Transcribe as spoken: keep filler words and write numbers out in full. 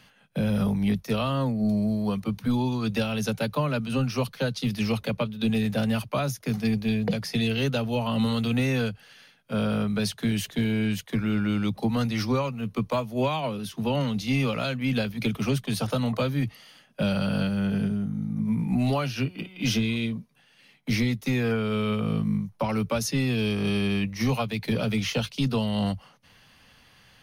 euh, au milieu de terrain ou un peu plus haut derrière les attaquants. Elle a besoin de joueurs créatifs, des joueurs capables de donner des dernières passes, de, de, d'accélérer, d'avoir à un moment donné euh, euh, bah, ce que ce que ce que le, le, le commun des joueurs ne peut pas voir. Souvent, on dit voilà, lui, il a vu quelque chose que certains n'ont pas vu. Euh, moi, je, j'ai J'ai été euh, par le passé euh, dur avec avec Cherki dans